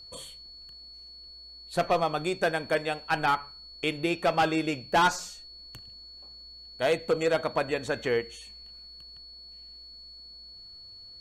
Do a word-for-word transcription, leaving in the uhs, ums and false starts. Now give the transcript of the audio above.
sa pamamagitan ng kanyang anak, hindi ka maliligtas. Kahit tumira ka pa diyan sa church,